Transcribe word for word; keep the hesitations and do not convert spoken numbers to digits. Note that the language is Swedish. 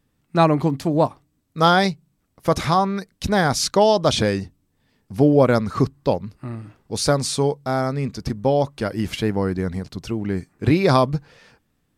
När de kom tvåa? Nej, för att han knäskadar sig våren sjutton. Mm. Och sen så är han inte tillbaka. I och för sig var ju det en helt otrolig rehab.